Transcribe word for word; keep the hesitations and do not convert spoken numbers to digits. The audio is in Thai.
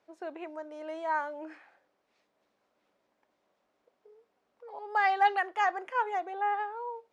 หนังสือพิมพ์วันนี้หรือยังโอ้ไม่เรื่องนั้นกลายเป็นข่าวใหญ่ไปแล้ว